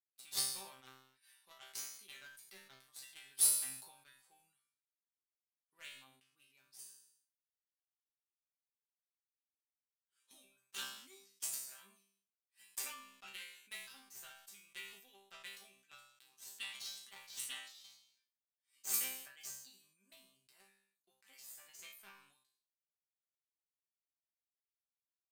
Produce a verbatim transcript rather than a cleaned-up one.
Tyskbarnen har accepterat denna procedur som en konvention. Raymond Williams. Hon paniksprang, trampade med pansartyngder på våta betongplattor, splash, splash, splash. Svettades i mängder och pressade sig framåt.